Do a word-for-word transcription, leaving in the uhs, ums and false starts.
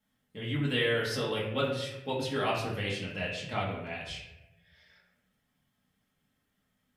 You know, you were there, so like, what what was your observation of that Chicago match?